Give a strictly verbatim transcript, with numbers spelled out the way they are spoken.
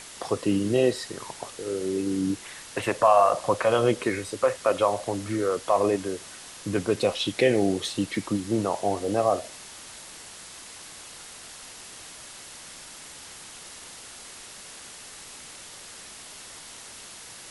protéiné, c'est euh, c'est pas trop calorique. Je sais pas si tu as déjà entendu euh, parler de, de butter chicken ou si tu cuisines en, en général.